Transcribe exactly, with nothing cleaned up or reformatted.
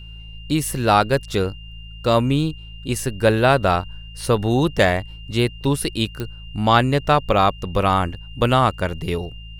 इस लागत च कमी इस गल्ला दा सबूत ऐ जे तुस इक मान्यता प्राप्त ब्रांड बनाऽ करदे ओ।